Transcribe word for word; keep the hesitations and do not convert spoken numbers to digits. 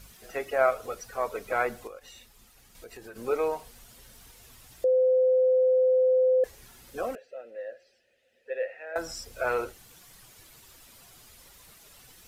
and take out what's called the guide bush, which is a little... Notice on this that it has a,